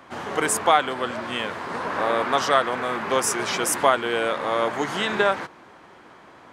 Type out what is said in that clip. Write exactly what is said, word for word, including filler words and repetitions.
При спалювальні, на жаль, вона досі ще спалює вугілля.